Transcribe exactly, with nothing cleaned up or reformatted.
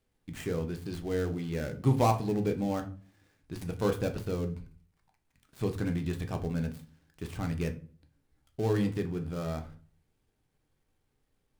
show. This is where we uh, goof off a little bit more. This is the first episode, so it's going to be just a couple minutes, just trying to get oriented with uh,